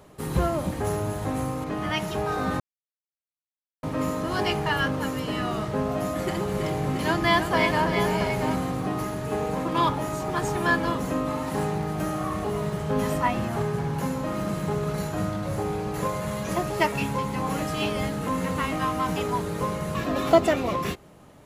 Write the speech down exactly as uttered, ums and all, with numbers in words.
こちゃんも